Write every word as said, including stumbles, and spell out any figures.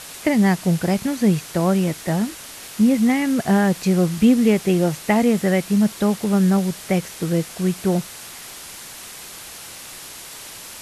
страна. Конкретно за историята, ние знаем, а, че в Библията и в Стария Завет има толкова много текстове, които